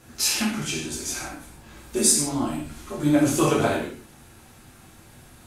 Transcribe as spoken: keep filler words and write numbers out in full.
temperature does this have? This line, probably never thought about it